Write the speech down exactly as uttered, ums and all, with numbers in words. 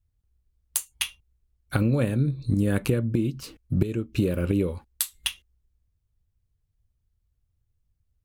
Angwen nyake abic bedo pyeraryo.